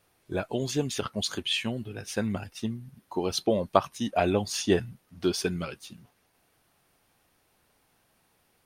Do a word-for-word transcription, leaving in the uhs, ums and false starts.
La onzième circonscription de la Seine-Maritime correspond en partie à l'ancienne de Seine-Maritime.